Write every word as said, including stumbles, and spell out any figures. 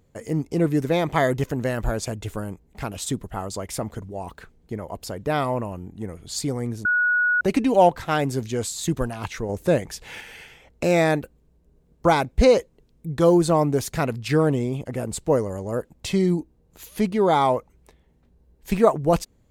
in Interview with the Vampire, different vampires had different kind of superpowers. Like some could walk, you know, upside down on, you know, ceilings. They could do all kinds of just supernatural things. And Brad Pitt goes on this kind of journey, again, spoiler alert, to figure out, figure out what's